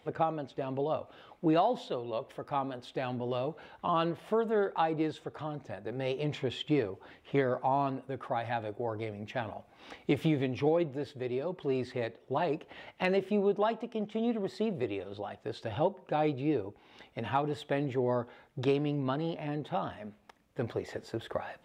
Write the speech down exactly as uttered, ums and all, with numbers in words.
the comments down below. We also look for comments down below on further ideas for content that may interest you here on the Cry Havoc Wargaming channel. If you've enjoyed this video, please hit like, and if you would like to continue to receive videos like this to help guide you in how to spend your gaming money and time, then please hit subscribe.